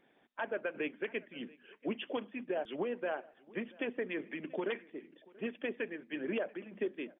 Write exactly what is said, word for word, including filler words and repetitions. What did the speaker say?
other than the executive, which considers whether this person has been corrected, this person has been rehabilitated,